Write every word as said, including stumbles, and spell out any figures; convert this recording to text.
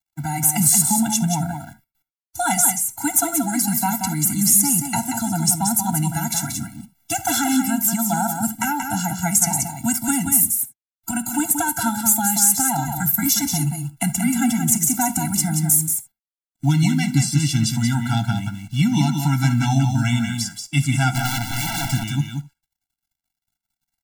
bags, and so much more. Plus, Quince only works with factories that use safe, ethical, and responsible manufacturing. Get the high-end goods you'll love without the high price tag with Quince. Go to quince dot com slash style for free shipping and three hundred sixty-five day returns. When you make decisions for your company, you look for the no-brainers. If you have a lot to do,